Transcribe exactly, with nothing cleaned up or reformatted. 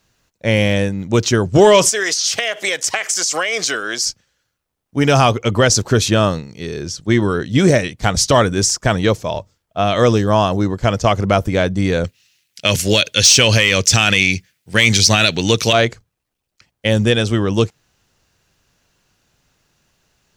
And with your World Series champion Texas Rangers, we know how aggressive Chris Young is. We were, you had kind of started this, kind of your fault. Uh, earlier on, we were kind of talking about the idea of what a Shohei Ohtani Rangers lineup would look like. And then as we were looking